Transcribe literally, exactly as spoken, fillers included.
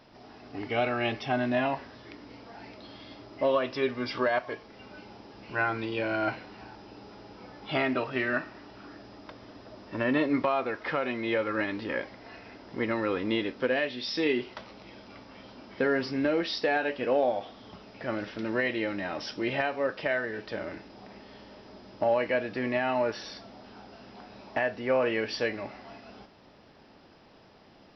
We got our antenna now. All I did was wrap it around the uh, handle here, and I didn't bother cutting the other end yet. We don't really need it, but as you see, there is no static at all coming from the radio now, so we have our carrier tone. All I got to do now is add the audio signal.